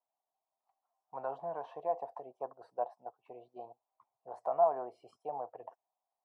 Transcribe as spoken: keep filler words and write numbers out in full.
Мы должны расширять авторитет государственных учреждений и восстанавливать системы предотвращения